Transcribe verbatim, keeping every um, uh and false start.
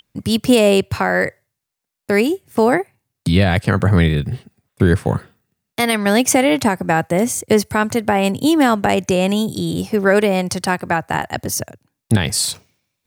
B P A part three, four? Yeah, I can't remember how many did. Three or four. And I'm really excited to talk about this. It was prompted by an email by Danny E., who wrote in to talk about that episode. Nice.